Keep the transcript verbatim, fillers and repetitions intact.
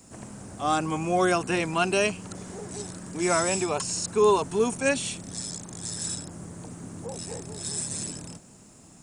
On Memorial Day Monday, we are into a school of bluefish.